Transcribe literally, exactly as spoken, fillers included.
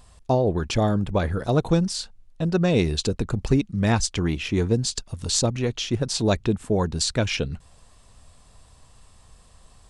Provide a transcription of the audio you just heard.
All were charmed by her eloquence and amazed at the complete mastery she evinced of the subject she had selected for discussion.